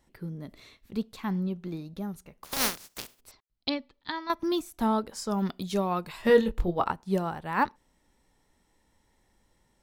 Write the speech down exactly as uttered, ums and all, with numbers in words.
kunden. För det kan ju bli ganska konstigt. Ett annat misstag som jag höll på att göra